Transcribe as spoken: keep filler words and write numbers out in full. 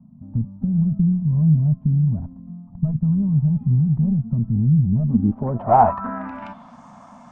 that stay with you long after you left. Like the realization you're good at something you never before tried.